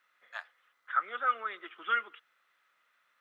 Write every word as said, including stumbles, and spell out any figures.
네. 강효상 의원이 이제 조선일보